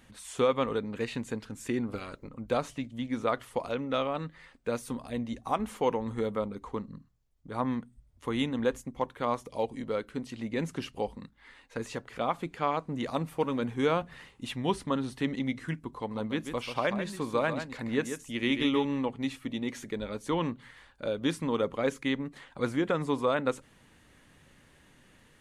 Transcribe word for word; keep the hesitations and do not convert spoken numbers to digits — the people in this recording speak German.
Servern oder den Rechenzentren sehen werden. Und das liegt, wie gesagt, vor allem daran, dass zum einen die Anforderungen höher werden der Kunden. Wir haben vorhin im letzten Podcast auch über Künstliche Intelligenz gesprochen. Das heißt, ich habe Grafikkarten, die Anforderungen werden höher, ich muss meine Systeme irgendwie gekühlt bekommen. Dann wird es wahrscheinlich so sein, ich kann jetzt die Regelungen noch nicht für die nächste Generation äh, wissen oder preisgeben, aber es wird dann so sein, dass